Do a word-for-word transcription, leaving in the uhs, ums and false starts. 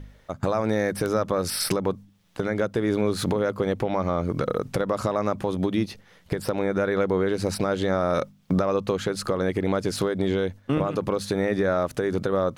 Hlavne cez zápas, lebo ten negativizmus bohu ako nepomáha. Treba chalana povzbudiť, keď sa mu nedarí, lebo vie, že sa snaží a dáva do toho všetko, ale niekedy máte svoje dni, že mm-hmm. vám to proste nejde a vtedy to treba